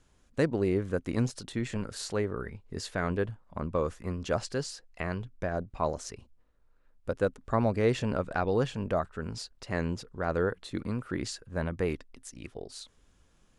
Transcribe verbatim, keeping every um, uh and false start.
They believe that the institution of slavery is founded on both injustice and bad policy, but that the promulgation of abolition doctrines tends rather to increase than abate its evils.